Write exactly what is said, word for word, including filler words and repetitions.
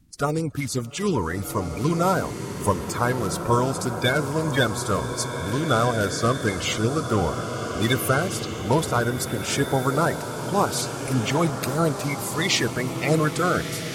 Stunning piece of jewelry from Blue Nile. From timeless pearls to dazzling gemstones, Blue Nile has something she'll adore. Need it fast? Most items can ship overnight. Plus, enjoy guaranteed free shipping and returns.